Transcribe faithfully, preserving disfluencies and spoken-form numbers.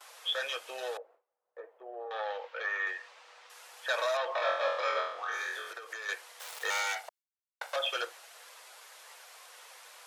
años estuvo, estuvo eh, cerrado para, para yo creo que eh, espacio le